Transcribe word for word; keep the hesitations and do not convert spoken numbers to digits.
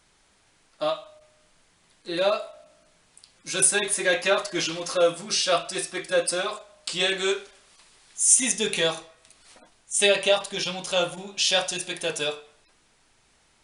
Ah, et là, je sais que c'est la carte que je montre à vous, chers téléspectateurs, qui est le six de cœur. C'est la carte que je montre à vous, chers téléspectateurs.